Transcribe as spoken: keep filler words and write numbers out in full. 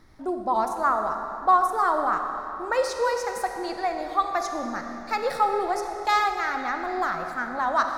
ดูบอสเราอะบอสเราอะไม่ช่วยฉันสักนิดเลยในห้องประชุมอะแทนที่เขารู้ว่าฉันแก้งานนะมันหลายครั้งแล้วอะ